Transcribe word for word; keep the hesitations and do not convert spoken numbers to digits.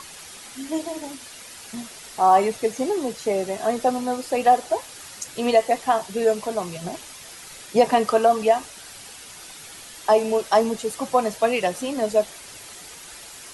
Ay, es que el cine es muy chévere. A mí también me gusta ir harto. Y mira que acá, yo vivo en Colombia, ¿no? Y acá en Colombia hay, mu- hay muchos cupones para ir al cine. O sea,